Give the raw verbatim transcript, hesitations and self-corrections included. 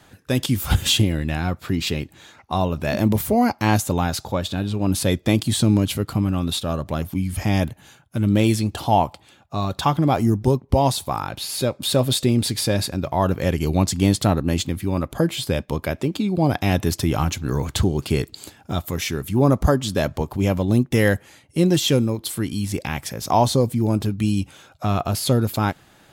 Thank you for sharing that. I appreciate all of that. And before I ask the last question, I just want to say thank you so much for coming on The Startup Life. We've had an amazing talk uh, talking about your book, Boss Vibes, Self-Esteem, Success, and the Art of Etiquette. Once again, Startup Nation, if you want to purchase that book, I think you want to add this to your entrepreneurial toolkit uh, for sure. If you want to purchase that book, we have a link there in the show notes for easy access. Also, if you want to be uh, a certified